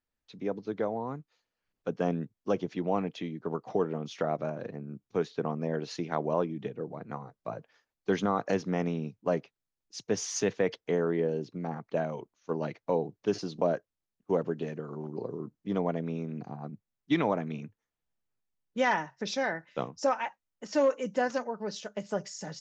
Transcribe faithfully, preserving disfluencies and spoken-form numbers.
to be able to go on. But then, like, if you wanted to, you could record it on Strava and post it on there to see how well you did or whatnot. But there's not as many, like, specific areas mapped out for, like, oh, this is what whoever did, or, or you know what I mean? Um, you know what I mean? Yeah, for sure. So, so, I, so it doesn't work with, it's like such